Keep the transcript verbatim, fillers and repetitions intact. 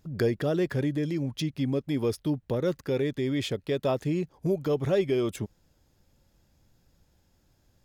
ગઈકાલે ખરીદેલી ઊંચી કિંમતની વસ્તુ પરત કરે તેવી શક્યતાથી હું ગભરાઈ ગયો છું.